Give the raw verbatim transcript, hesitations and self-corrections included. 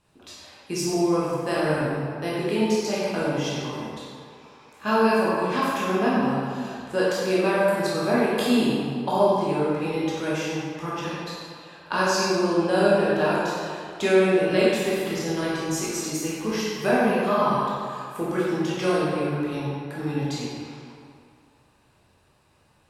is more of their own. They begin to take ownership of it. However, we have to remember that the Americans were very keen on the European integration project. As you will know, no doubt, during the late fifties and nineteen sixties, they pushed very hard for Britain to join the European community.